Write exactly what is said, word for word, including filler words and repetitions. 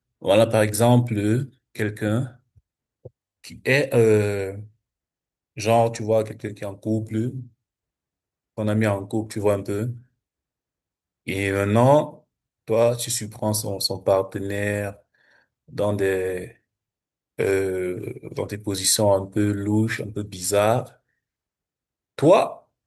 Voilà, par exemple, euh, quelqu'un qui est, euh, genre, tu vois, quelqu'un qui est en couple, ton ami en couple, tu vois un peu. Et maintenant, toi, tu surprends son, son partenaire dans des, euh, dans des positions un peu louches, un peu bizarres. Toi,